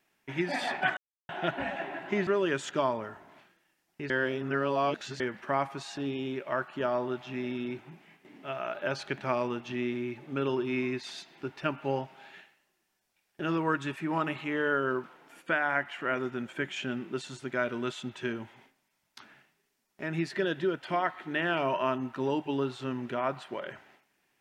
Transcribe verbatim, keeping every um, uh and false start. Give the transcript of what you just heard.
He's he's really a scholar. He's very neurological, prophecy, archaeology, uh, eschatology, Middle East, the temple. In other words, if you want to hear fact rather than fiction, this is the guy to listen to. And he's going to do a talk now on globalism God's way.